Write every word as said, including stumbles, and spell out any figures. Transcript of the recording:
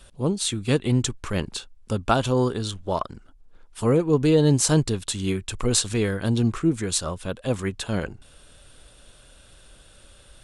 Once you get into print, the battle is won, for it will be an incentive to you to persevere and improve yourself at every turn.